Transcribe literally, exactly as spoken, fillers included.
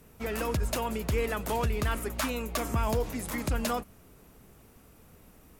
Allow the stormy gale, I'm balling as a king, cause my hope is built on nothing.